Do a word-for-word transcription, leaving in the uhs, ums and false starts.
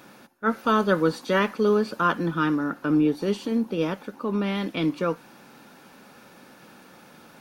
Her father was Jack Louis Ottenheimer, a musician, theatrical man, and joke.